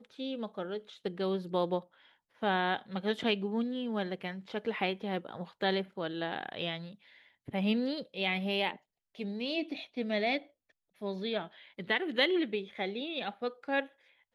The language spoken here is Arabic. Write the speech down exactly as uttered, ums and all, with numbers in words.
أختي ما قررتش تتجوز بابا، فما كانوش هيجيبوني، ولا كان شكل حياتي هيبقى مختلف، ولا يعني فاهمني؟ يعني هي كمية احتمالات فظيعة. انت عارف ده اللي بيخليني افكر